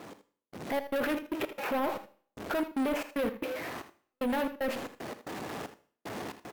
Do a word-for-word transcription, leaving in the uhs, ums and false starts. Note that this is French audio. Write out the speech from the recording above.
Elle ne répliqua point, comme il l'espérait, et n'interagit